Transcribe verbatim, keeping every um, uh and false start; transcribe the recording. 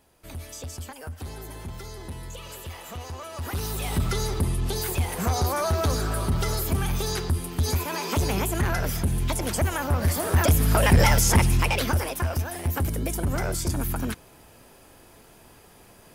She's trying to go. Hold on, loud shot. I got these hoes on their toes. If I put the bitch on the road, she's trying to fuck on